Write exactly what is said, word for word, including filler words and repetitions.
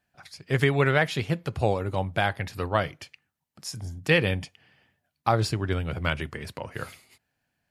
If it would have actually hit the pole, it would have gone back into the right. But since it didn't, obviously we're dealing with a magic baseball here.